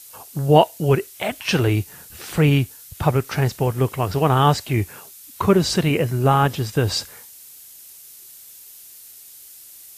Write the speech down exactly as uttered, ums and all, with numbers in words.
what would actually free public transport look like. So I want to ask you, could a city as large as this